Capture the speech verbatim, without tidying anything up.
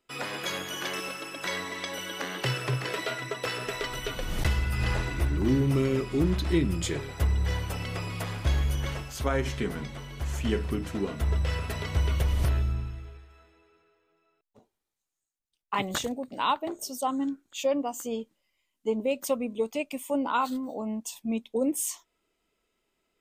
Blume und Inge. Zwei Stimmen, vier Kulturen. Einen schönen guten Abend zusammen. Schön, dass Sie den Weg zur Bibliothek gefunden haben und mit uns